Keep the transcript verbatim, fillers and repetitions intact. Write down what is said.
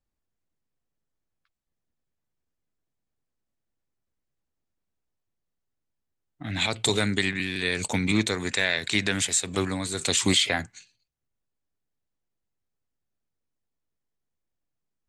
انا حاطه جنب ال- الكمبيوتر بتاعي، اكيد ده مش هيسبب له مصدر تشويش يعني.